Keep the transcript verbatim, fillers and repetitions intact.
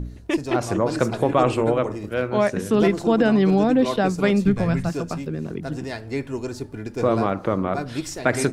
Ah, c'est bon, c'est comme trois par jour à peu près. Là, ouais, sur les trois derniers mois, là, je suis à vingt-deux conversations par semaine avec lui. Pas mal, pas mal. Fait que